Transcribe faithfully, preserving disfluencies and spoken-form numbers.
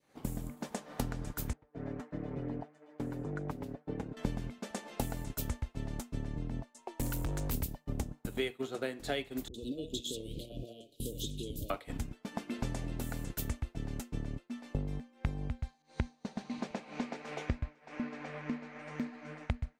The vehicles are then taken to the multi-story car park for secure parking.